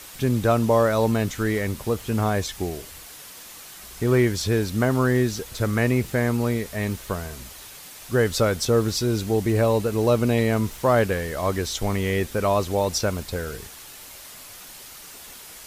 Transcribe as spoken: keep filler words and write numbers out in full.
Clifton Dunbar Elementary and Clifton High School. He leaves his memories to many family and friends. Graveside services will be held at eleven a.m. Friday, August twenty-eighth at Oswald Cemetery.